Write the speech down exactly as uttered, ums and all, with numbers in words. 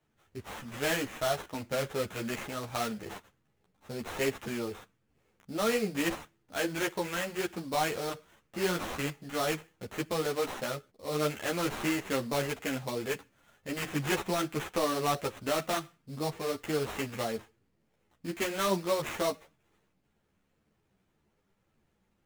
It's very fast compared to a traditional hard disk, so it's safe to use. Knowing this, I'd recommend you to buy a T L C drive, a triple level cell, or an M L C if your budget can hold it, and if you just want to store a lot of data, go for a Q L C drive. You can now go shop